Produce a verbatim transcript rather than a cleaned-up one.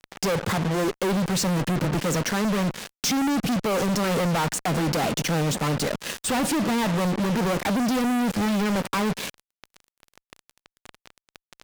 to probably eighty percent of the people because I try and bring two new people into my inbox every day to try and respond to. So I feel bad when, when people are like, I've been DMing you for a year, I'm like, I